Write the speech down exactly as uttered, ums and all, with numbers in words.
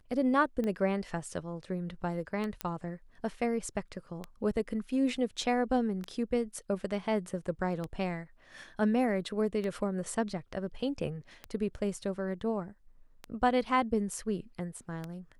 It had not been the grand festival dreamed by the grandfather, a fairy spectacle, with a confusion of cherubim and cupids over the heads of the bridal pair, a marriage worthy to form the subject of a painting to be placed over a door. But it had been sweet and smiling.